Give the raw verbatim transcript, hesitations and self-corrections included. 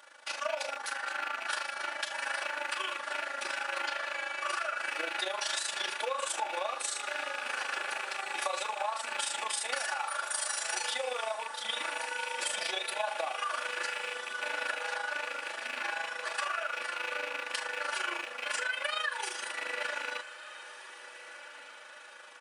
Eu tenho que seguir todos os comandos e fazer o máximo possível sem errar. O que eu erro aqui, o sujeito me ataca.